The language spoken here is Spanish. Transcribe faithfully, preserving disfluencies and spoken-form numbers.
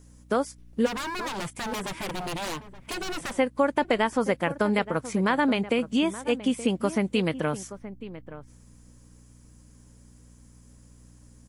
dos. Lo venden en las tiendas de jardinería. ¿Qué debes hacer? Corta pedazos de cartón de aproximadamente diez por cinco centímetros.